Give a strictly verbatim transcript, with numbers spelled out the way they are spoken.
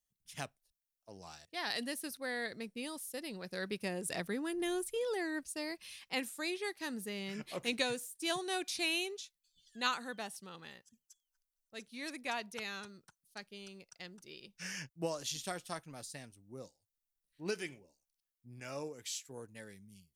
kept alive. Yeah, and this is where McNeil's sitting with her because everyone knows he loves her. And Frasier comes in okay. and goes, still no change? Not her best moment. Like, you're the goddamn fucking M D. Well, she starts talking about Sam's will. Living will. No extraordinary means.